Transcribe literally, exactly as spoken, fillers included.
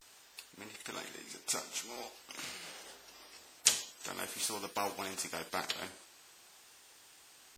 manipulate these a touch more. Don't know if you saw the bolt wanting to go back though.